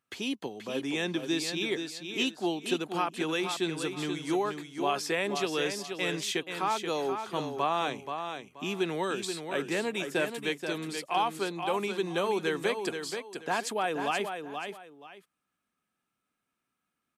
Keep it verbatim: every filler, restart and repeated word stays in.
people by the end of this year, equal to the populations of New York, Los Angeles, and Chicago combined. Even worse, identity theft victims often don't even know they're victims. That's why life